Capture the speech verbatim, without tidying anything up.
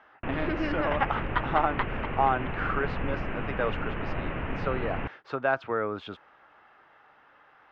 And so on on Christmas, I think that was Christmas Eve. And so yeah, so that's where it was just